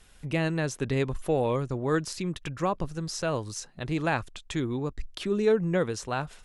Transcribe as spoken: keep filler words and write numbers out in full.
Again, as the day before, the words seemed to drop of themselves, and he laughed, too, a peculiar nervous laugh,